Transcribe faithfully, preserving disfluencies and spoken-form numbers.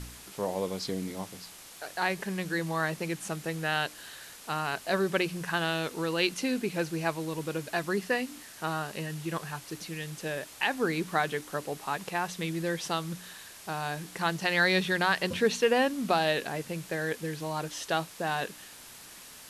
for all of us here in the office. I couldn't agree more. I think it's something that uh, everybody can kind of relate to because we have a little bit of everything, uh, and you don't have to tune into every Project Purple podcast. Maybe there's some uh, content areas you're not interested in, but I think there there's a lot of stuff that